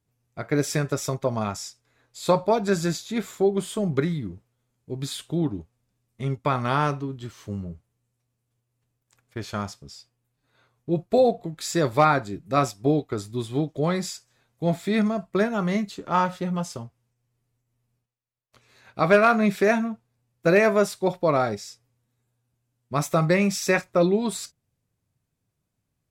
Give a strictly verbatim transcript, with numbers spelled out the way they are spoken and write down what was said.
acrescenta São Tomás, só pode existir fogo sombrio, obscuro, empanado de fumo. Fecha aspas. O pouco que se evade das bocas dos vulcões confirma plenamente a afirmação. Haverá no inferno trevas corporais, mas também certa luz